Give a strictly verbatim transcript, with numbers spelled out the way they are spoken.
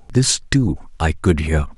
This too I could hear.